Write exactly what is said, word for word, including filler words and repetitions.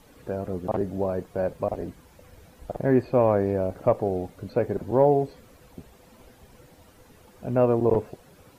down over the big, wide, fat body. There you saw a uh, couple consecutive rolls. Another little